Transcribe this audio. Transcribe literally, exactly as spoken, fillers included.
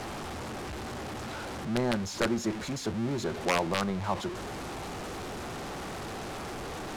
Man studies a piece of music while learning how to